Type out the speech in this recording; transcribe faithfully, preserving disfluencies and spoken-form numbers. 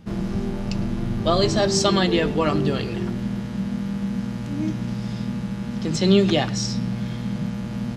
Well, at least I have some idea of what I'm doing now. Continue? Yes.